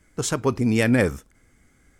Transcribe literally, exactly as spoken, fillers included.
εκτός από την ΙΕΝΕΔ.